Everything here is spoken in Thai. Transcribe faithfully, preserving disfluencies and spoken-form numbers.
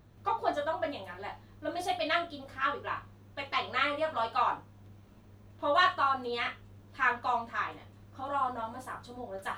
ก็ควรจะต้องเป็นอย่างนั้นแหละแล้วไม่ใช่ไปนั่งกินข้าวอีกล่ะไปแต่งหน้าเรียบร้อยก่อนเพราะว่าตอนนี้ทางกองถ่ายเนี่ยเขารอน้องมาสามชั่วโมงแล้วจ้ะ